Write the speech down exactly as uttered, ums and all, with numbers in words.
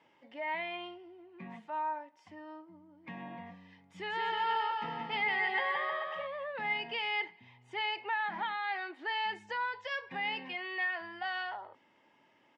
Game far too, too. And I can't make it. Take my heart and please don't you break it now, love.